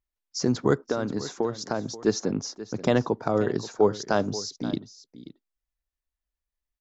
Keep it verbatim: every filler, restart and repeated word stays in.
Since work done Since is work force done times is force distance, distance, mechanical power mechanical is force, power times, is force speed. times speed.